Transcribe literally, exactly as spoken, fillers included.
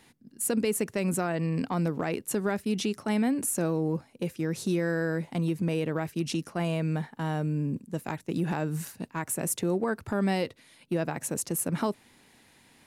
some basic things on, on the rights of refugee claimants. So if you're here and you've made a refugee claim, um, the fact that you have access to a work permit, you have access to some health